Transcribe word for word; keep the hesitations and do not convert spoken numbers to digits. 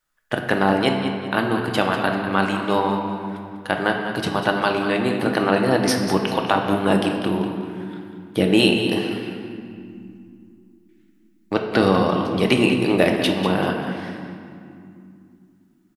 Terkenalnya anu Kecamatan Malino, karena Kecamatan Malino ini terkenalnya disebut kota bunga gitu. Jadi betul, jadi nggak cuma